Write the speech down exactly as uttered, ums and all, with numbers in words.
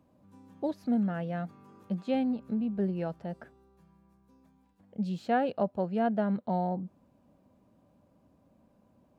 ósmego maja, Dzień Bibliotek. Dzisiaj opowiadam o